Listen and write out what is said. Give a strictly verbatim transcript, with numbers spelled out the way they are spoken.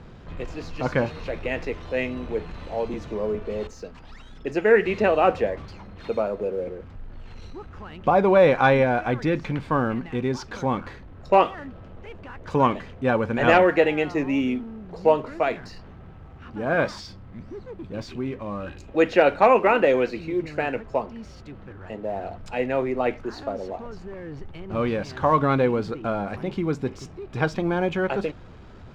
It's just, just okay. a gigantic thing with all these glowy bits, and it's a very detailed object, the Biobliterator. By the way, I uh, I did confirm it is Clunk. Clunk. Clunk, yeah, with an L. And now we're getting into the Clunk fight. Yes. Yes, we are. Which, uh, Carl Grande was a huge fan of Clunk. And uh, I know he liked this fight a lot. Oh, yes. Carl Grande was, uh, I think he was the t testing manager at this